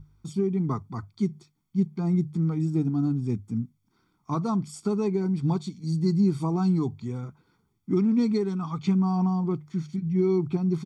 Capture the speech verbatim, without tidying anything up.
söyleyeyim bak bak git. Git ben gittim izledim analiz ettim. Adam stada gelmiş maçı izlediği falan yok ya. Önüne gelene hakeme ana avrat küfür diyor. Kendi